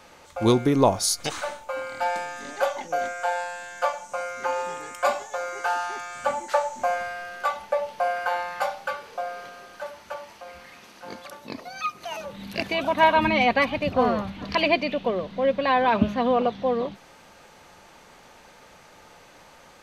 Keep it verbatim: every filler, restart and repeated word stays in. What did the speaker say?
will be lost. খেতিৰ পথাৰত মানে এটা খেতি কৰোঁ, খালি খেতিটো কৰোঁ, কৰি পেলাই আৰু আহু চাহু অলপ কৰোঁ।